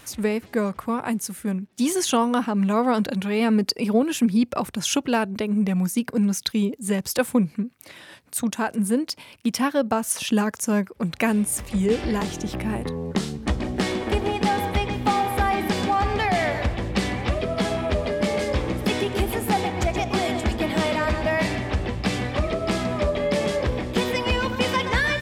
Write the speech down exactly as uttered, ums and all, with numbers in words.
Wave Girlcore einzuführen. Dieses Genre haben Laura und Andrea mit ironischem Hieb auf das Schubladendenken der Musikindustrie selbst erfunden. Zutaten sind Gitarre, Bass, Schlagzeug und ganz viel Leichtigkeit.